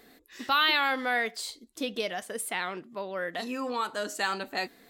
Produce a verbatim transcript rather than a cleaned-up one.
Buy our merch to get us a soundboard. You want those sound effects.